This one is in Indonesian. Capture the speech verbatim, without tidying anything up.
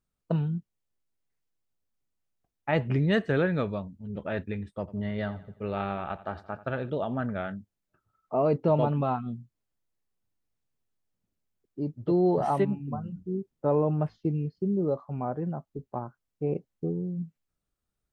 Tem. Idlingnya jalan nggak bang? Untuk idling stopnya yang sebelah atas starter itu aman kan? Oh, itu aman, Stop Bang. Itu untuk mesin aman gimana? sih. Kalau mesin-mesin juga kemarin aku pakai tuh